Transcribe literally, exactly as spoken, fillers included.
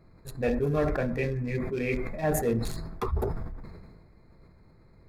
that do not contain nucleic acids.